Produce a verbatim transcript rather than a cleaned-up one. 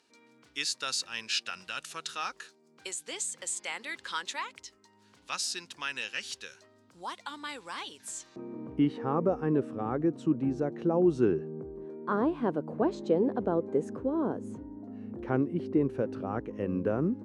Ist das ein Standardvertrag? Is this a standard contract? Was sind meine Rechte? What are my rights? Ich habe eine Frage zu dieser Klausel. I have a question about this clause. Kann ich den Vertrag ändern?